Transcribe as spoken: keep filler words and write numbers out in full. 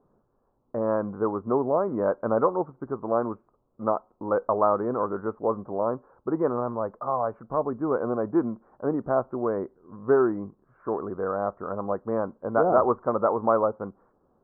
and there was no line yet, and I don't know if it's because the line was not let, allowed in or there just wasn't a line, but again, and I'm like, oh, I should probably do it, and then I didn't, and then he passed away very shortly thereafter, and I'm like, man, and that, yeah. that was kind of, that was my lesson.